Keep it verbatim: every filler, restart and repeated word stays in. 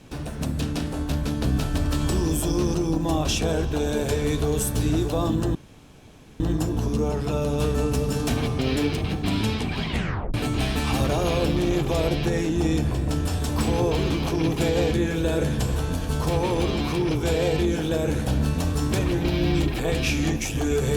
Huzur mahşerde hey dost divan kurarlar. Harami var deyip korku verirler, korku verirler. Benim ipek yüklü